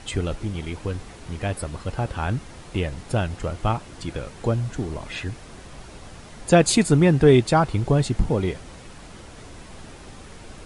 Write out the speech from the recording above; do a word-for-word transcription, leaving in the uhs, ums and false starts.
娶了逼你离婚，你该怎么和他谈？点赞转发，记得关注老师。在妻子面对家庭关系破裂